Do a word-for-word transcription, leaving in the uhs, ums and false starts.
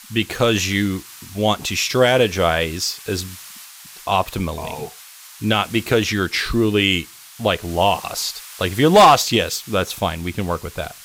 because you want to strategize as optimally, oh. not because you're truly like lost. Like if you're lost, yes, that's fine. We can work with that.